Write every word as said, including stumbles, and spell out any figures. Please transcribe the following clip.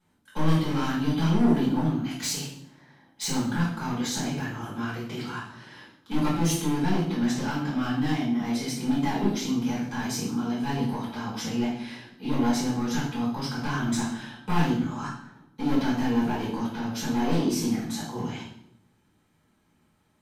Olotilaan, jota luulin onneksi. Se on rakkaudessa epänormaali tila, joka pystyy välittömästi antamaan näennäisesti mitä yksinkertaisimmalle välikohtaukselle, jollaisia voi sattua koska tahansa, painoa, jota tällä välikohtauksella ei sinänsä ole.